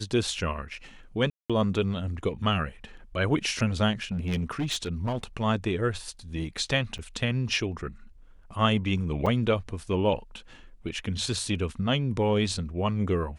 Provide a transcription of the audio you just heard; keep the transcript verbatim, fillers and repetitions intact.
discharge, went to London and got married, by which transaction he increased and multiplied the earth to the extent of ten children, I being the wind-up of the lot, which consisted of nine boys and one girl.